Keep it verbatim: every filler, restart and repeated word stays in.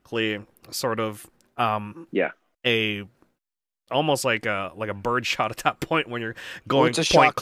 sort of um yeah a almost like a like a bird shot at that point when you're going well, point shot